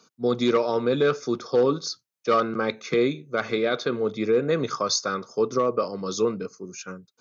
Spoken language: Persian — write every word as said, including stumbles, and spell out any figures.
مدیر عامل فودهولز، جان مککی و هیئت مدیره نمی‌خواستند خود را به آمازون بفروشند.